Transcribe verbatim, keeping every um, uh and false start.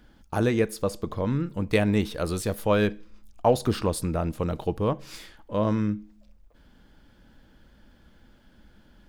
alle jetzt was bekommen und der nicht. Also ist ja voll ausgeschlossen dann von der Gruppe. Ähm,